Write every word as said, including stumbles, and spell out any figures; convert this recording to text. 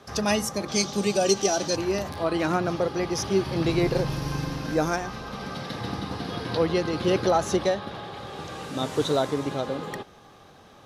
Customise करके पूरी गाड़ी तैयार करी है और यहाँ नंबर प्लेट इसकी इंडिकेटर यहाँ है और ये देखिए क्लासिक है, मैं आपको चला के भी दिखाता हूँ।